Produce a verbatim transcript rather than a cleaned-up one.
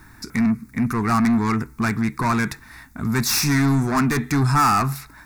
in, in programming world, like we call it, which you wanted to have